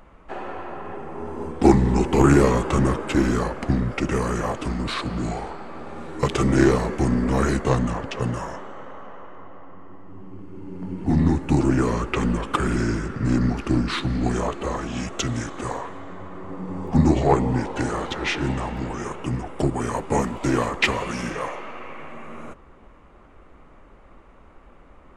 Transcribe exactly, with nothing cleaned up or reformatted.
Bunnotoya tanakeya puntiraya tunusumua. Atanea bunnaitana tana. Unuturia tanakae mimutun sumuata yitinita. Unuhani teata shena moya tunukubaya bantea charia.